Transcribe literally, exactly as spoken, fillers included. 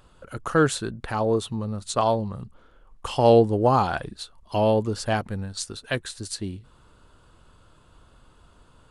accursed talisman of Solomon, call the wise, all this happiness, this ecstasy,